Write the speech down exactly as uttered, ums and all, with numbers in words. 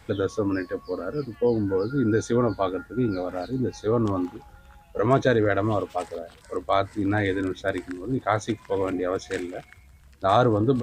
தரிசனம் பண்ணிகிட்டே போகிறாரு. அது போகும்போது இந்த சிவனை பார்க்குறதுக்கு இங்கே வர்றாரு. இந்த சிவன் வந்து பிரம்மச்சாரி வேடமாக அவர் பார்க்குறாரு. அவர் பார்த்து என்ன ஏதுன்னு விசாரிக்கும் போது காசிக்கு போக வேண்டிய அவசியம் இல்லை, இந்த ஆறு வந்து